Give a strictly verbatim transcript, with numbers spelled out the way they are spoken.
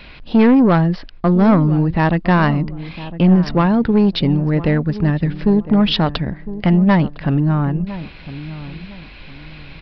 Here he was, alone without a guide, in this wild region where there was neither food nor shelter, and night coming on.